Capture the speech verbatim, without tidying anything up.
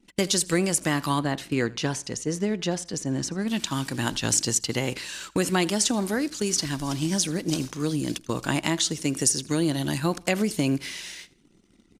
It just brings us back all that fear. Justice. Is there justice in this? We're going to talk about justice today with my guest, who I'm very pleased to have on. He has written a brilliant book. I actually think this is brilliant, and I hope everything